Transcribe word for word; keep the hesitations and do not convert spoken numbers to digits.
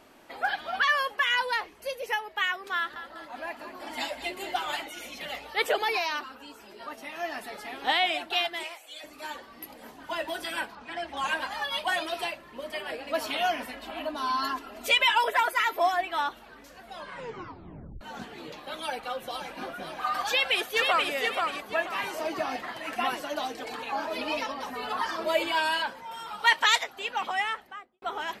我包啊，支持上會爆啊嘛。應該爆啲芝士出嚟。你做乜嘢啊？我請咗人食請。誒，驚咩？喂，唔好整啦，而家你玩啊！喂，唔好整，唔好整啦！我請咗人食請啊嘛。似咩澳洲生火啊呢個？等我嚟救火嚟救火。Jimmy 消防員，消防員，喂，加啲水在，你加啲水落去仲勁。喂呀！喂，擺隻碟落去啊！擺隻碟落去啊！